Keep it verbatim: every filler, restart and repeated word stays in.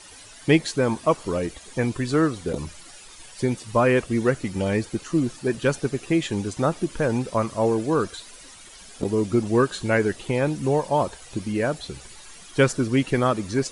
makes them upright, and preserves them, since by it we recognize the truth that justification does not depend on our works, although good works neither can nor ought to be absent, just as we cannot exist